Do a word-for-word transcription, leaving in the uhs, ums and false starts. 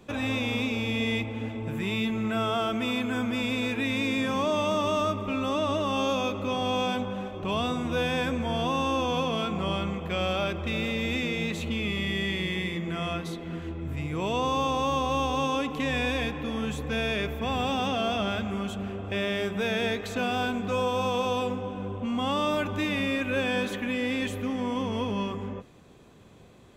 Δύναμην μυριοπλοκών των δαιμόνων κατισχύνας, διό και τους στεφάνους εδέξαντο μάρτυρες Χριστού.